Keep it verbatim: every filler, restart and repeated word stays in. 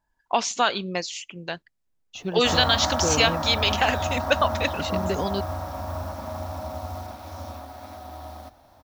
Asla inmez üstünden. Şöyle O yüzden aşkım siyah söyleyeyim. giyime geldiğinde haberin Şimdi olsun. onu